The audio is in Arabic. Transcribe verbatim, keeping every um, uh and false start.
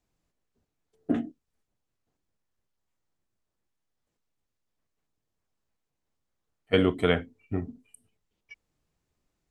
حلو الكلام. مم.